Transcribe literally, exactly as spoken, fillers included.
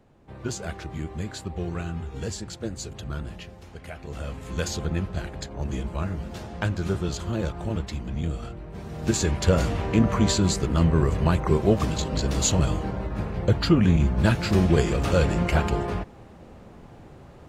This attribute makes the Boran less expensive to manage. The cattle have less of an impact on the environment and delivers higher quality manure. This in turn increases the number of microorganisms in the soil. A truly natural way of herding cattle.